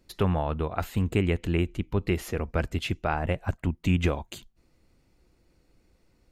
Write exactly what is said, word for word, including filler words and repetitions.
questo modo affinché gli atleti potessero partecipare a tutti i giochi.